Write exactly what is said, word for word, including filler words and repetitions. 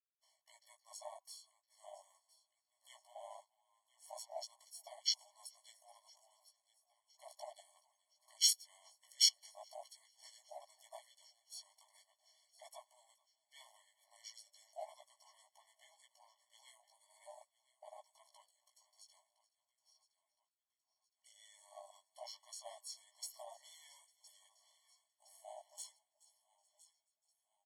Пять лет назад не было возможно представить, что у нас такие вороны живут в картоне в качестве вишенки на торте. Вороны ненавидят все это время. Это был первый в моей жизни день ворона, который я полюбил и полюбил и благодаря параду картоне, который мы сделали. И то же касается и гастрономии, и в музыке.